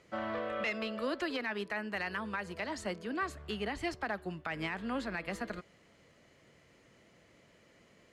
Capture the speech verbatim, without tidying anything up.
Benvingut, oient habitant de la nau màgica a les set llunes, i gràcies per acompanyar-nos en aquesta